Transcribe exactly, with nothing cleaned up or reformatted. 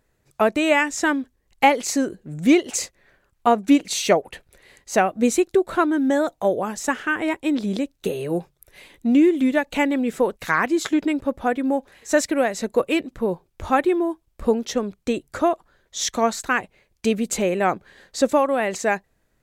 Og det er som altid vildt og vildt sjovt. Så hvis ikke du er kommet med over, så har jeg en lille gave. Nye lytter kan nemlig få et gratis lytning på Podimo. Så skal du altså gå ind på podimo punktum d k skråstreg det vi taler om. Så får du altså